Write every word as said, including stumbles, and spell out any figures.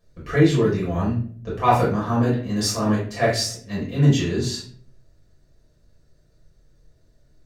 a praiseworthy one, the Prophet Muhammad in Islamic texts and images,